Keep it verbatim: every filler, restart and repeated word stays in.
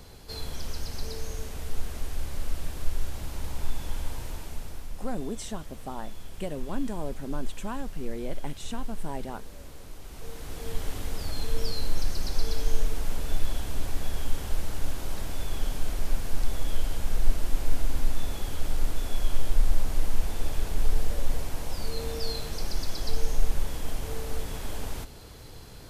Grow with Shopify. Get a one dollar per month trial period at Shopify dot com.